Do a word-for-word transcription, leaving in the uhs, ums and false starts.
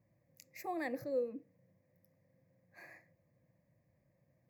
ช่วงนั้นคือ